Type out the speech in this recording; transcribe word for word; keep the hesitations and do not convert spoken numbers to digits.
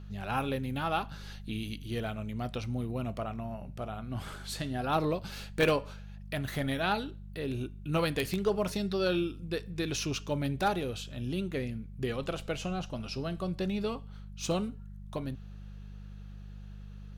señalarle ni nada, y, y el anonimato es muy bueno para no, para no señalarlo, pero en general el noventa y cinco por ciento del, de, de sus comentarios en LinkedIn de otras personas cuando suben contenido son comentarios